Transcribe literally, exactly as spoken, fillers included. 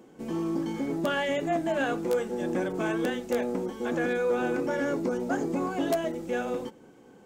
Mayenga bonya tarpalante atarwa mara bonya juila diao